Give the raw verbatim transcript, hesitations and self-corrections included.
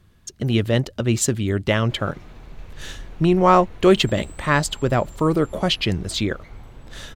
in the event of a severe downturn. Meanwhile, Deutsche Bank passed without further question this year.